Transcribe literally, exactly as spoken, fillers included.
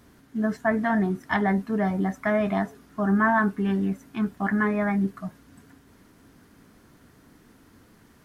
Los faldones a la altura de las caderas formaban pliegues en forma de abanico.